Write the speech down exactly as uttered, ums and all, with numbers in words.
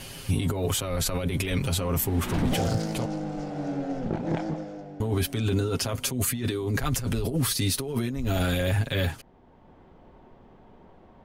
i går, så, så var det glemt, og så var der fokus på Midtjylland. Hvor vi spillede ned og tabte to fire. Det er jo en kamp, der er blevet rost i store vendinger af, af